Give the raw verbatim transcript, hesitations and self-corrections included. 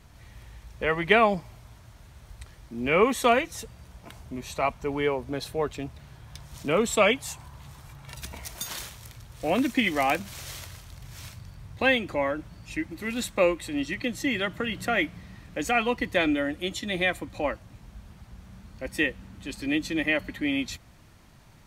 There we go. No sights. We stopped the wheel of misfortune. No sights. On the P-rod. Playing card. Shooting through the spokes. And as you can see, they're pretty tight. As I look at them, they're an inch and a half apart. That's it. Just an inch and a half between each.